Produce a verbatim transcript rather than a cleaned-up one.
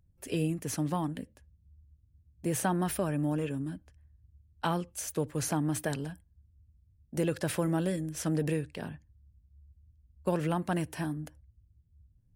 är inte som vanligt. Det är samma föremål i rummet. Allt står på samma ställe. Det luktar formalin som det brukar. Golvlampan är tänd.